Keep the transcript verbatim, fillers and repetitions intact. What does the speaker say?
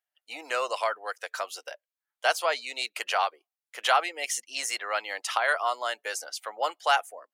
You know the hard work that comes with it. That's why you need Kajabi. Kajabi makes it easy to run your entire online business from one platform